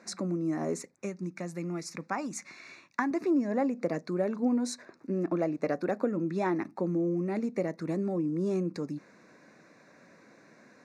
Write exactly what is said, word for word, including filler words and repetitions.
las comunidades étnicas de nuestro país. Han definido la literatura algunos, o la literatura colombiana, como una literatura en movimiento,